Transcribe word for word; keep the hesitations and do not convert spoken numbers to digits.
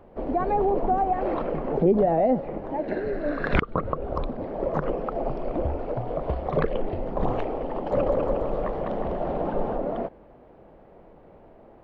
Ya me gustó, ya. Sí, ya es.